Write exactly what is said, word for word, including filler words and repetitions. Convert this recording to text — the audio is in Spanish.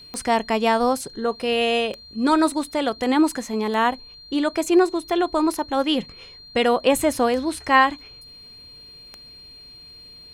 quedar callados, lo que no nos guste lo tenemos que señalar y lo que sí nos guste lo podemos aplaudir. Pero es eso, es buscar